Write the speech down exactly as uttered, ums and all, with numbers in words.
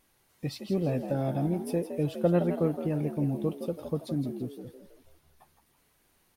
Eskiola eta Aramitse Euskal Herriko ekialdeko muturtzat jotzen dituzte.